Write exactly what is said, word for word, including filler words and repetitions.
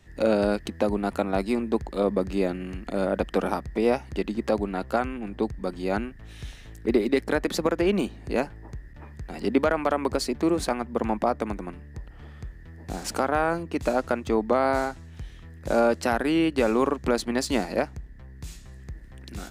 uh, kita gunakan lagi untuk uh, bagian uh, adaptor H P ya. Jadi kita gunakan untuk bagian ide-ide kreatif seperti ini ya. Nah, jadi barang-barang bekas itu sangat bermanfaat teman-teman. Nah, sekarang kita akan coba uh, cari jalur plus minusnya ya. Nah,